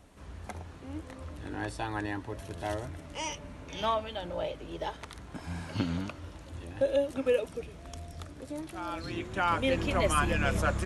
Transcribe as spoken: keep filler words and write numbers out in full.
You know a song on and put for Tara? No, I don't know it either. Yeah. Give me that put it. Can't we talk in command in a